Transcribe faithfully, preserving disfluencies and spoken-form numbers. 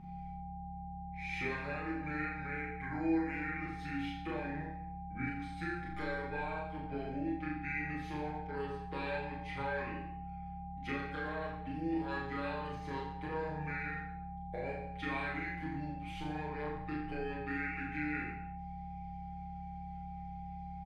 शहर में metro rail system विकसित करबाक बहुत दिन सँ प्रस्ताव छल, जकरा दू हजार सत्रह में औपचारिक रूप सँ रद्द क' देल गेल।